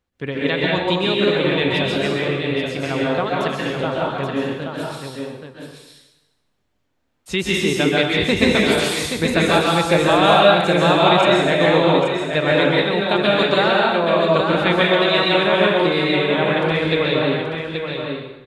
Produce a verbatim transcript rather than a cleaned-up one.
Pero era como tímido, pero que si me la buscaban, se me encontraba. Sí, sí, sí, también. Me salvaba, me salvaba, me salvaba por eso. Era como de repente un cambio encontrado, los profes no tenían dinero porque era por esto.